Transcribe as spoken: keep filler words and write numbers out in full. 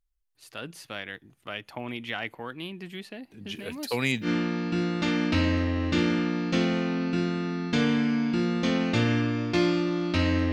Stud Spider by Tony Jai Courtney, did you say? His J- name was? Tony...